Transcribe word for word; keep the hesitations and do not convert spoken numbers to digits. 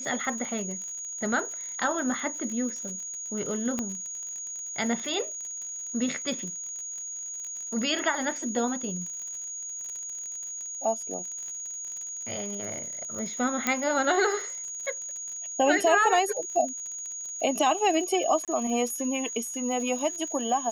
يسأل حد حاجة، تمام؟ اول ما حد بيوصل ويقول لهم انا فين بيختفي وبيرجع لنفس الدوامة تاني. اصلا يعني مش فاهمة حاجة ولا انا طب انت مش عارفه انا عارفة عايزه افهم، انت عارفه يا بنتي اصلا هي السيناريو- السيناريوهات دي كلها